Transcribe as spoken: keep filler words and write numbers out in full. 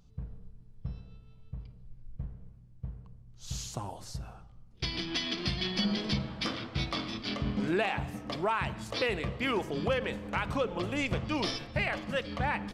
Salsa. Left, right, spinning, beautiful women. I couldn't believe it, dude. Hair slicked back.